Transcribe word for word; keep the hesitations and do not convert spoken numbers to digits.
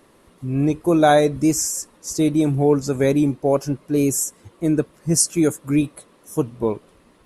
Nikolai, this stadium holds a very important place in the history of Greek football.